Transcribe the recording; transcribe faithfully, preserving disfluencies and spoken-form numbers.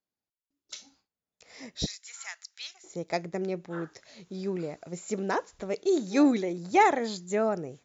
шестьдесят пенсии когда мне будет юлия восемнадцатого июля я рожденный